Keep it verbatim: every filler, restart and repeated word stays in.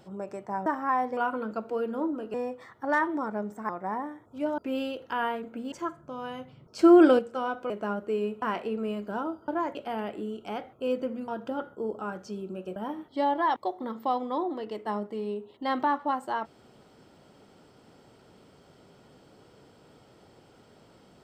mấy cái thằng hai lang nằng cà poi nó mấy cái lang mà làm sao ra do pi ai pi chắc tôi chú lôi tôi bây giờ thì tại email đó ra r e s a w dot org mấy cái đó do ra cúc nằng phong nó mấy cái tàu thì làm ba WhatsApp